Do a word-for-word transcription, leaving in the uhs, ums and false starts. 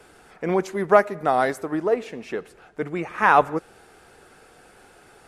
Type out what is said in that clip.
in which we recognize the relationships that we have with